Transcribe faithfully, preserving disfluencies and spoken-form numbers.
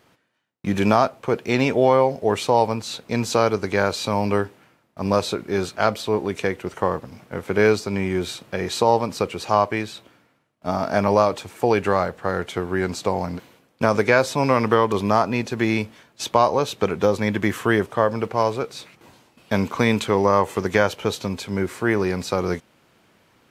You do not put any oil or solvents inside of the gas cylinder unless it is absolutely caked with carbon. If it is, then you use a solvent such as Hoppe's uh, and allow it to fully dry prior to reinstalling. Now, the gas cylinder on the barrel does not need to be spotless, but it does need to be free of carbon deposits and clean to allow for the gas piston to move freely inside of the